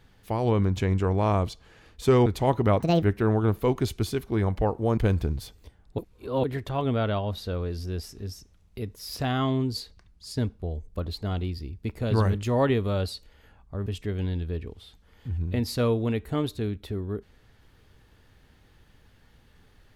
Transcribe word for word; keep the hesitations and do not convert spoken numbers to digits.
follow him and change our lives. So to talk about today, Victor, and we're going to focus specifically on part one, repentance. Well, what you're talking about also is this, is it sounds simple, but it's not easy, because right. the majority of us are purpose-driven individuals. Mm-hmm. And so when it comes to, to re-